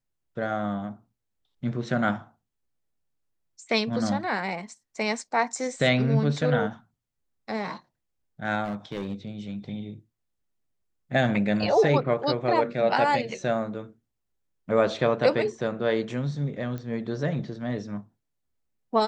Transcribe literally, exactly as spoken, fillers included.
para impulsionar, Sem ou não? impulsionar, é. Sem as partes Sem muito. impulsionar. É. Ah, ok, entendi, entendi. É, amiga, não Eu, sei qual que é o o valor que ela tá trabalho. pensando. Eu acho que ela tá Eu vou. pensando aí de uns, mi- é uns mil e duzentos mesmo.